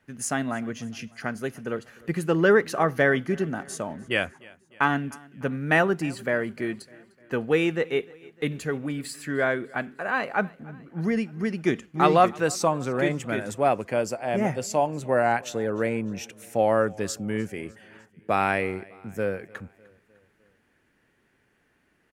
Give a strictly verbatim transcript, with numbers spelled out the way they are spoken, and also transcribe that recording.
did the sign language and she translated the lyrics, because the lyrics are very good in that song. Yeah. And the melody's very good. The way that it interweaves throughout, and, and I, I'm really, really good. Really I loved good. this song's arrangement good, good. as well, because um, yeah. the songs were actually arranged for this movie by the